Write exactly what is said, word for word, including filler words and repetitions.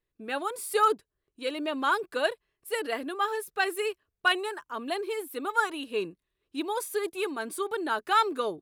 مےٚ ووٚن سیوٚد ییٚلہ مےٚ منٛگ کٔر ز رہنماہس پزِ پنٛنین عملن ہنٛز ذمہٕ وٲری ہیٚنۍ یمو سۭتۍ یہ منصوبہٕ ناکام گوٚو۔